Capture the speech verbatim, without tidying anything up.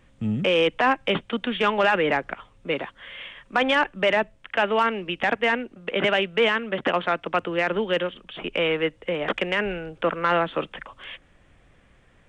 mm. eta ez dutuz joango da beraka, bera. Baina, berakadoan bitartean, ere bai bean, beste gauza bat topatu behar du, gero, e, bet, e, azkenean tornadoa sortzeko.